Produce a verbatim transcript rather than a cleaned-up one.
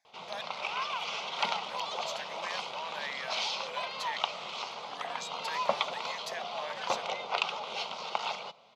But wants to go in on a uh, uptick. The Raiders will take on the U T E P Miners.